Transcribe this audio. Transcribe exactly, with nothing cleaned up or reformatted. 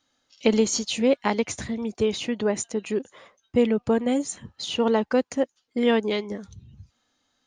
Elle est située à l'extrémité sud-ouest du Péloponnèse, sur la côte ionienne.